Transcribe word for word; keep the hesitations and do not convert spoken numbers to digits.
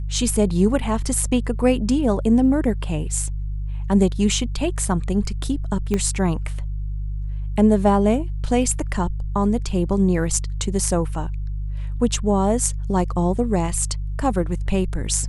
She said you would have to speak a great deal in the murder case, and that you should take something to keep up your strength. And the valet placed the cup on the table nearest to the sofa, which was, like all the rest, covered with papers.